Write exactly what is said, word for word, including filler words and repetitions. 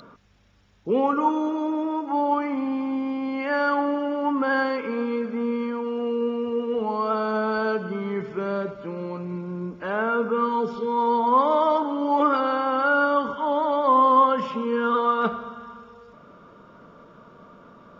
قلوب يومئذ واجفة أبصارها خاشعة